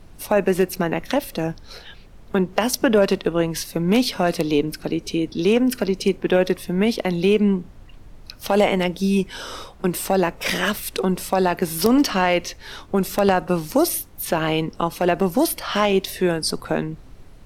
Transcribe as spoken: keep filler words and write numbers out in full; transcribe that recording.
Vollbesitz meiner Kräfte. Und das bedeutet übrigens für mich heute Lebensqualität. Lebensqualität bedeutet für mich ein Leben voller Energie und voller Kraft und voller Gesundheit und voller Bewusstsein, auch voller Bewusstheit führen zu können.